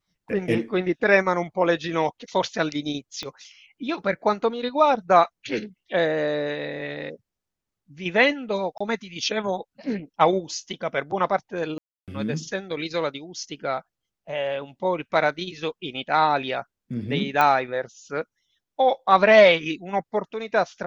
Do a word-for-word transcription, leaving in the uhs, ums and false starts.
quindi, E- quindi tremano un po' le ginocchia, forse all'inizio. Io per quanto mi riguarda, eh, vivendo, come ti dicevo, a Ustica per buona parte dell'anno ed Mhm, essendo l'isola di Ustica eh, un po' il paradiso in Italia dei mhm, divers, o avrei un'opportunità